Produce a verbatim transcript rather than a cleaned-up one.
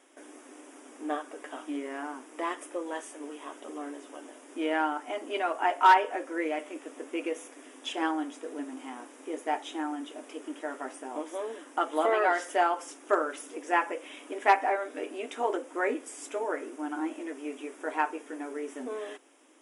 not the cup. Yeah. That's the lesson we have to learn as women. Yeah, and, you know, I, I agree. I think that the biggest challenge that women have is that challenge of taking care of ourselves, mm-hmm. of loving first. ourselves first. Exactly. In fact, I remember you told a great story when I interviewed you for Happy for No Reason. Mm-hmm.